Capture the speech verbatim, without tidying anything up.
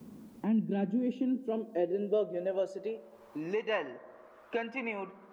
and graduation from Edinburgh University, Liddell continued